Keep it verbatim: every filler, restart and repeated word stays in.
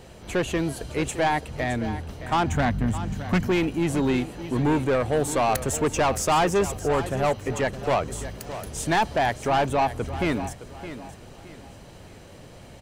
Electricians, H V A C, and contractors quickly and easily remove their hole saw to switch out sizes or to help eject plugs. Snapback drives off the pins